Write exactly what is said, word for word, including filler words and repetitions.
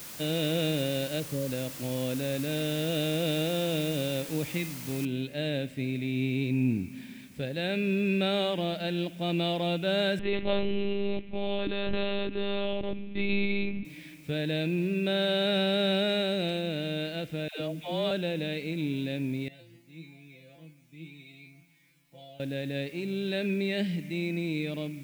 أكل قال لا أحب الآفلين فلما رأى القمر بازغا قال هذا ربي فلما أفل قال لئن لم يهدني ربي قال لئن لم يهدني ربي